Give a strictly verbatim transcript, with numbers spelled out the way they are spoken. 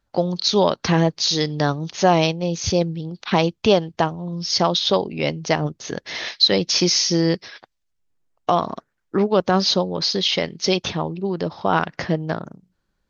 工作，他只能在那些名牌店当销售员这样子。所以其实，呃，如果当时我是选这条路的话，可能